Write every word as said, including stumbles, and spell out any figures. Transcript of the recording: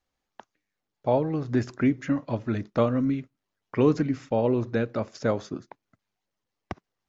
Paulus' description of lithotomy closely follows that of Celsus.